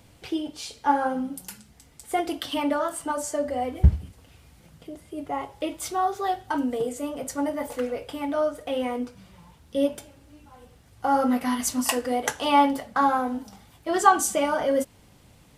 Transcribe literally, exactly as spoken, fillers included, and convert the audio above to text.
peach um, scented candle. It smells so good. You can see that. It smells like amazing. It's one of the three wick candles, and it, oh my god, it smells so good. And um, it was on sale. It was